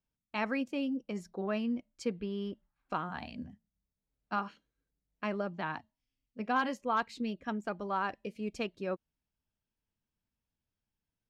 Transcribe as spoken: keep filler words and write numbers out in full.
Everything is going to be fine. Oh, I love that. The goddess Lakshmi comes up a lot if you take yoga.